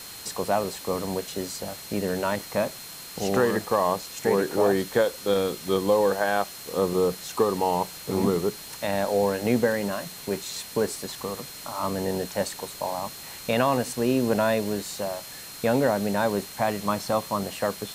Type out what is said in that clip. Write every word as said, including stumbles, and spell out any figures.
This goes out of the scrotum, which is uh, either a knife cut or straight across, straight where, across. where you cut the, the lower half of the scrotum off and mm-hmm. remove it. Uh, or a Newberry knife, which splits the scrotum, um, and then the testicles fall out. And honestly, when I was uh, younger, I mean, I was prided myself on the sharpest